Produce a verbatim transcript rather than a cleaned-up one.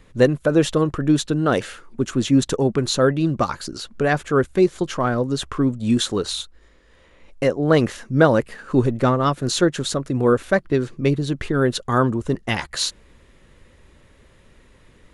Then Featherstone produced a knife, which was used to open sardine boxes, but after a faithful trial, this proved useless. At length, Melek, who had gone off in search of something more effective, made his appearance armed with an axe.